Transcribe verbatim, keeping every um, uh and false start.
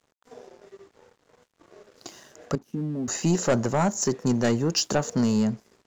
почему фифа двадцать не дает штрафные